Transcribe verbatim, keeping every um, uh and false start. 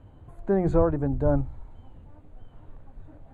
thinning's already been done.